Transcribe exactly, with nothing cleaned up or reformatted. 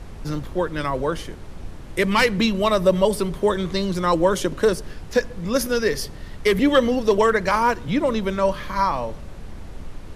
is important in our worship. It might be one of the most important things in our worship, because t- listen to this. If you remove the word of God, you don't even know how